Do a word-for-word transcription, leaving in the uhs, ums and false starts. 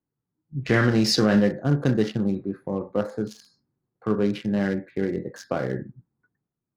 Germany surrendered unconditionally before Buss's probationary period expired.